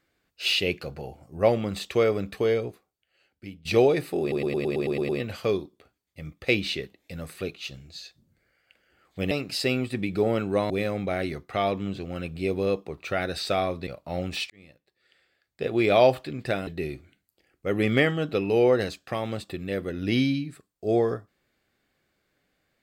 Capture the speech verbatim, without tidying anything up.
unshakable. Romans twelve and twelve. Be joyful in hope and patient in afflictions. When things seems to be going wrong, overwhelmed by your problems and want to give up or try to solve their own strength, that we oftentimes do. But remember, the Lord has promised to never leave or